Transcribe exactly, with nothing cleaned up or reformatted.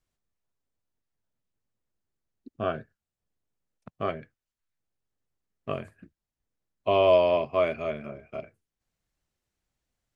はい。はい。はい。ああ、はいはいはいはい。